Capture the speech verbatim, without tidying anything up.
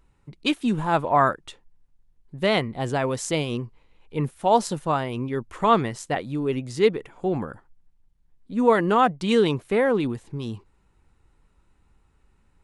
If you have art, then, as I was saying, in falsifying your promise that you would exhibit Homer, you are not dealing fairly with me.